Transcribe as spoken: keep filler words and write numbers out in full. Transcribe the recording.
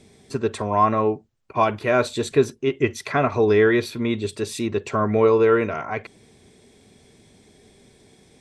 to the Toronto podcast just because it, it's kind of hilarious for me just to see the turmoil there. And I, I